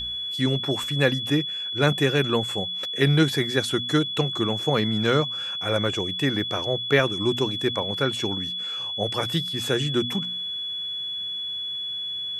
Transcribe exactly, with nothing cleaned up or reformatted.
qui ont pour finalité l'intérêt de l'enfant. Elles ne s'exercent que tant que l'enfant est mineur. À la majorité, les parents perdent l'autorité parentale sur lui. En pratique, il s'agit de toute